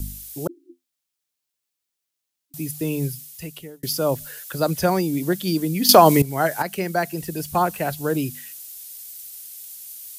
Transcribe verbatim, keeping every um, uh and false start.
these things, take care of yourself. Because I'm telling you, Ricky, even you saw me more. I, I came back into this podcast ready